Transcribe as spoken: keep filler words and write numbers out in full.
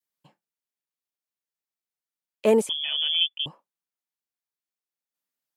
Ensi